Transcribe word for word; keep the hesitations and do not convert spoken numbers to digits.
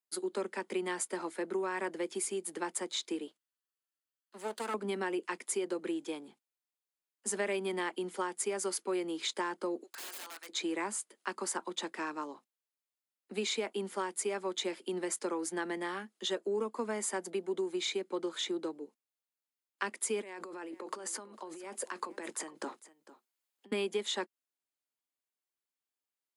z útorka trinásteho februára dvetisícdvadsaťštyri. V útorok nemali akcie Dobrý deň. Zverejnená inflácia zo Spojených štátov ukázala väčší rast, ako sa očakávalo. Vyššia inflácia v očiach investorov znamená, že úrokové sadzby budú vyššie po dlhšiu dobu. Akcie reagovali poklesom o viac ako percento. Nejde však